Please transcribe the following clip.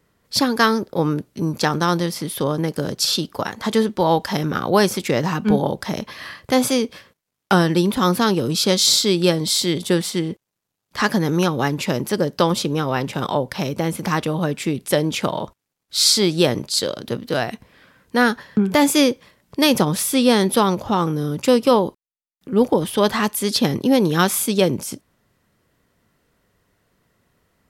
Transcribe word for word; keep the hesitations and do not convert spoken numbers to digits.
像刚刚我们你讲到就是说那个气管它就是不 OK 嘛，我也是觉得它不 OK、嗯、但是呃，临床上有一些试验是就是它可能没有完全这个东西没有完全 OK， 但是它就会去征求试验者，对不对？那、嗯、但是那种试验的状况呢，就又如果说他之前因为你要试验